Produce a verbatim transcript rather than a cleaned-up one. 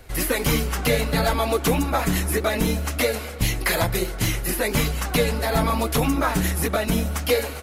Zisangike ndalama mutumba zibanike kalape. Zisangike ndalama mutumba zibanike.